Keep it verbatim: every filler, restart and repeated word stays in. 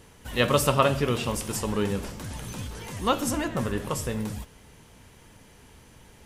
Я просто гарантирую, что он спецом руинит. Но это заметно, блядь, просто...